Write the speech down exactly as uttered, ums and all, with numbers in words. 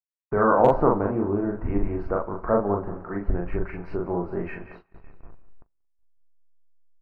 There are also many lunar deities that were prevalent in Greek and Egyptian civilizations.